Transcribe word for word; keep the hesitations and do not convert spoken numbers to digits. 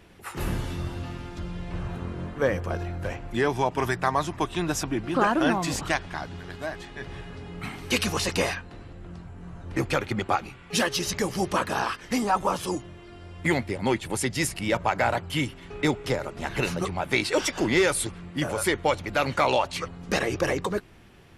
Venha, padre, vem. E eu vou aproveitar mais um pouquinho dessa bebida claro, antes não. que acabe, não é verdade? O que, que você quer? Eu quero que me pague. Já disse que eu vou pagar em Água Azul. E ontem à noite você disse que ia pagar aqui. Eu quero a minha grana de uma vez. Eu te conheço. E você pode me dar um calote. Peraí, peraí, como é...